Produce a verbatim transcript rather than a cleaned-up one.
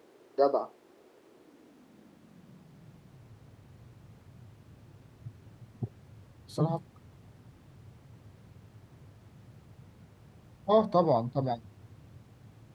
جدع. الصراحة اه طبعا طبعا.